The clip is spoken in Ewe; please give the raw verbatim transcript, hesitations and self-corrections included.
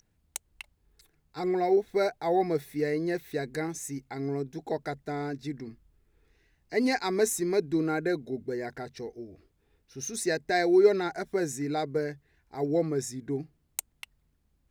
Aŋlɔawo ƒe awɔmefiae nye fiagã si aŋlɔ dukɔ katã dzi ɖum. Enye ame si medona ɖe go gbeyakatsɔ o. Susu sia tae woyɔna eƒe zi la be awɔmeziɖo.